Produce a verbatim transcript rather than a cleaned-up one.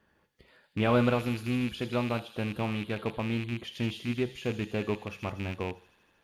Miałem razem z nimi przeglądać ten tomik jako pamiętnik szczęśliwie przebytego koszmarnego